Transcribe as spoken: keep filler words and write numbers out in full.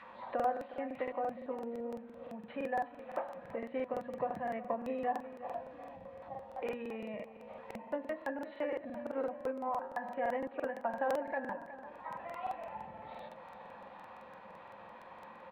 toda la gente con su mochila, es decir, con su cosa de comida. Y entonces anoche nosotros nos fuimos hacia adentro del pasado del canal.